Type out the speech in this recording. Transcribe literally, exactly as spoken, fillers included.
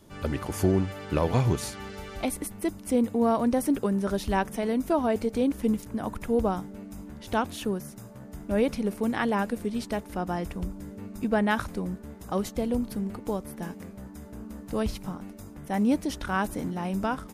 Am Mikrofon Laura Huss. Es ist siebzehn Uhr und das sind unsere Schlagzeilen für heute, den fünften Oktober. Startschuss. Neue Telefonanlage für die Stadtverwaltung. Übernachtung. Ausstellung zum Geburtstag. Durchfahrt. Sanierte Straße in Leimbach